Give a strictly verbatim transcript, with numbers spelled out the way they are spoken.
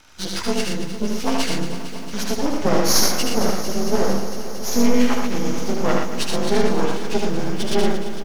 The twinkling, the fluttering, as the lovebirds set to work for the world, fully happy with the work which those over given them to do.